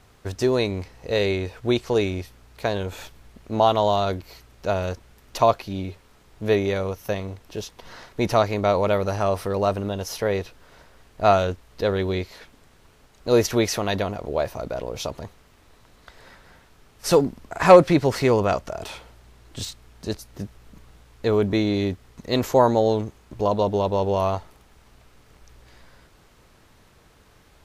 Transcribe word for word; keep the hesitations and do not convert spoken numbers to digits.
doing a weekly kind of monologue, uh, talky video thing, just me talking about whatever the hell for eleven minutes straight, uh, every week. At least weeks when I don't have a Wi-Fi battle or something. So, how would people feel about that? Just, it's, it, it would be informal, blah blah blah blah blah.